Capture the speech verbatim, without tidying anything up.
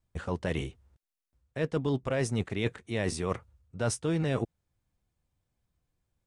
алтарей. Это был праздник рек и озер, достойное